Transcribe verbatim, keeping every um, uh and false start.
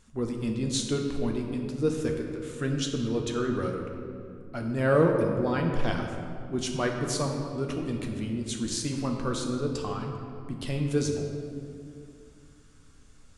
Where the Indians stood pointing into the thicket that fringed the military road, a narrow and blind path, which might with some little inconvenience receive one person at a time, became visible.